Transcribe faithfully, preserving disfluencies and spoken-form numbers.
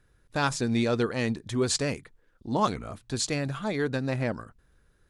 Fasten the other end to a stake, long enough to stand higher than the hammer.